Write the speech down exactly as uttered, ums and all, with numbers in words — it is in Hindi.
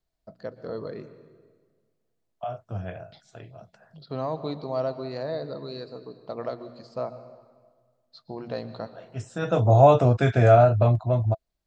बात करते हुए भाई। बात तो है यार, सही बात है। सुनाओ कोई, तुम्हारा कोई है ऐसा, कोई ऐसा कोई तगड़ा कोई किस्सा स्कूल टाइम का। इससे तो बहुत होते थे यार, बंक बंक